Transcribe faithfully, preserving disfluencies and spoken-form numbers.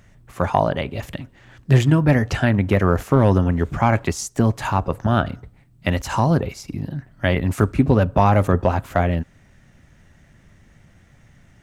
for holiday gifting. There's no better time to get a referral than when your product is still top of mind and it's holiday season, right? And for people that bought over Black Friday,